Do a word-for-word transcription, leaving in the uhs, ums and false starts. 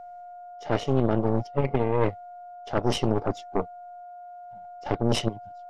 자신이 만드는 세계에 자부심을 가지고 자긍심을 가지고